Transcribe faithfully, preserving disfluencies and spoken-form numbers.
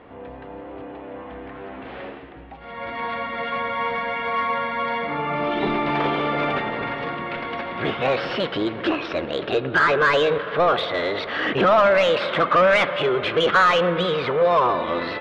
With their city decimated by my enforcers, your race took refuge behind these walls.